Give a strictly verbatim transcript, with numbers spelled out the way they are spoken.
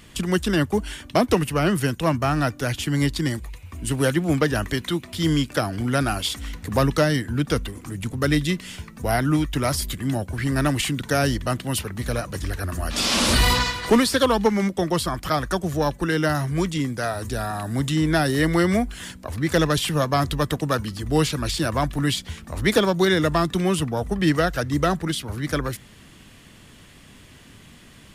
kirimo kinenko bantu mu kiba M vingt-trois mbanga ta chiminge kinenko zubu ya dibumba jampetu kimika unlanash kibalukai lutato lujukubaleji walu tulasi tulimo kuhingana mushindukai bantu mo superbikala bajilakana mwati kunu sekalo bomo mu Congo Central kakuvuwa kulela mujinda ja mudina yemwemu bafubikala bashiva abantu batoko babiji bosha machine abampulushi bafubikala babwelela abantu monzo bwa kubiba kadiba ampulushi bafubikala